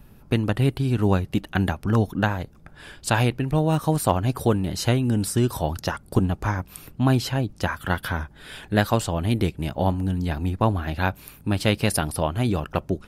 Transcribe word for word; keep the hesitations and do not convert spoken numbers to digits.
เป็นประเทศที่รวยติดอันดับโลกได้สาเหตุเป็นเพราะว่าเขาสอนให้คนเนี่ยใช้เงินซื้อของจากคุณภาพไม่ใช่จากราคาและเขาสอนให้เด็กเนี่ยออมเงินอย่างมีเป้าหมายครับไม่ใช่แค่สั่งสอนให้หยอดกระปุก